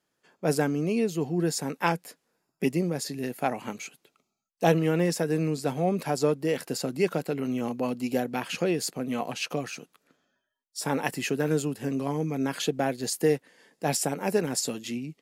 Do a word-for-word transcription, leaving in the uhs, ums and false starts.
و زمینه ظهور صنعت بدین وسیله فراهم شد. در میانه سده نوزدهم تضاد اقتصادی کاتالونیا با دیگر بخش‌های اسپانیا آشکار شد. صنعتی شدن زود هنگام و نقش برجسته در صنعت نساجی